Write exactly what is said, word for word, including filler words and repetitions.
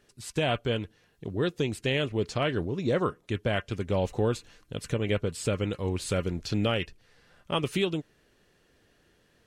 step. And where things stand with Tiger, will he ever get back to the golf course? That's coming up at seven oh seven tonight. On the field,